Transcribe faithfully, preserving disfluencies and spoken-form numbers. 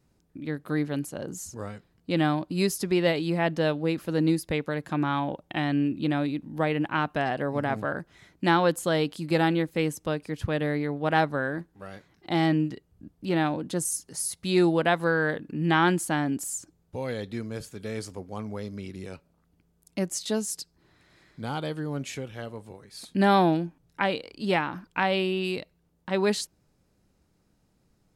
your grievances. Right. You know, it used to be that you had to wait for the newspaper to come out and, you know, you'd write an op-ed or whatever. Mm-hmm. Now it's like you get on your Facebook, your Twitter, your whatever. Right. And, you know, just spew whatever nonsense. Boy, I do miss the days of the one-way media. It's just... Not everyone should have a voice. No. I, yeah. I, I wish...